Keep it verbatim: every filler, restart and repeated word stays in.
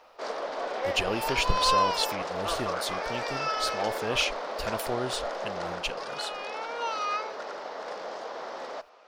The jellyfish themselves feed mostly on zooplankton, small fish, ctenophores, and moon jellies.